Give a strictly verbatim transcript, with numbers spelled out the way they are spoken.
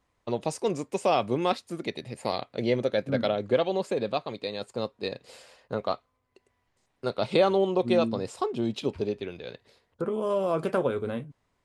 あの、パソコンずっとさ、ぶん回し続けててさ、ゲームとかやってうん。たから、グラボのせいでバカみたいに熱くなって、なんか、なんか部屋の温度計だとね、うん。さんじゅういちどって出てるんだよね。それは開けた方が良くない？